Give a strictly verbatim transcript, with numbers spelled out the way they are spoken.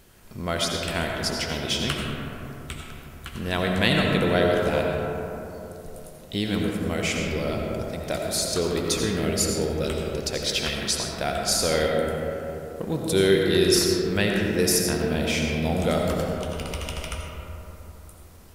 Most of the characters are transitioning. Now we may not get away with that even with motion blur. I think that will still be too noticeable that the text changes like that. So what we'll do is make this animation longer.